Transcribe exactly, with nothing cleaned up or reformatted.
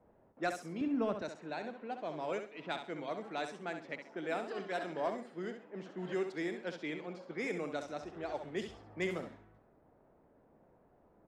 Jasmin Lott, das kleine Plappermaul. Ich habe für morgen fleißig meinen Text gelernt und werde morgen früh im Studio drehen, äh, stehen und drehen. Und das lasse ich mir auch nicht nehmen.